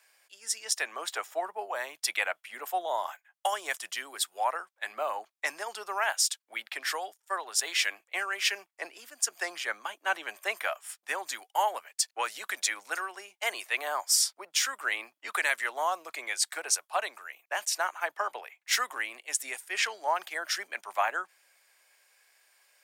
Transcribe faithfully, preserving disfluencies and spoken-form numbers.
Easiest and most affordable way to get a beautiful lawn. All you have to do is water and mow, and they'll do the rest. Weed control, fertilization, aeration, and even some things you might not even think of. They'll do all of it, while you can do literally anything else. With TruGreen, you can have your lawn looking as good as a putting green. That's not hyperbole. TruGreen is the official lawn care treatment provider